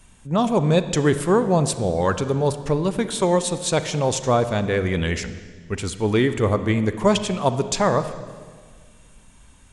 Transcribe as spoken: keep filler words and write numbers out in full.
Do not omit to refer once more to the most prolific source of sectional strife and alienation, which is believed to have been the question of the tariff